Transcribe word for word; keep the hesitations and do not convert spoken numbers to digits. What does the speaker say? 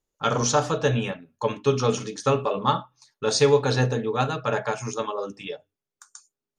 A Russafa tenien, com tots els rics del Palmar, la seua caseta llogada per a casos de malaltia.